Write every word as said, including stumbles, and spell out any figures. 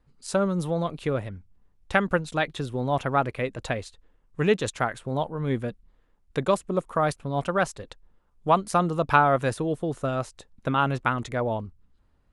Sermons will not cure him. Temperance lectures will not eradicate the taste. Religious tracts will not remove it. The gospel of Christ will not arrest it. Once under the power of this awful thirst, the man is bound to go on.